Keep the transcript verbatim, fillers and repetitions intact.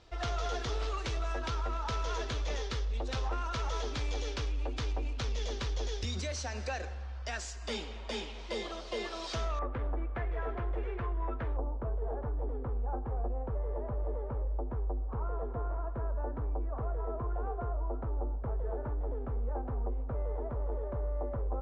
DJ Shankar S D